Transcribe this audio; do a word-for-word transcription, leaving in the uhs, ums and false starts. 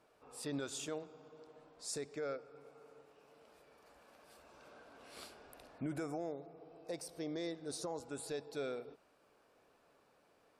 ces notions, c'est que nous devons exprimer le sens de cette